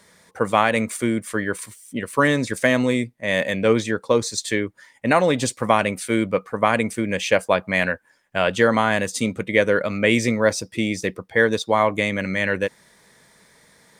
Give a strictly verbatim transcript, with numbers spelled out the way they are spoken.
providing food for your your friends, your family, and, and those you're closest to. And not only just providing food, but providing food in a chef-like manner. Uh, Jeremiah and his team put together amazing recipes. They prepare this wild game in a manner that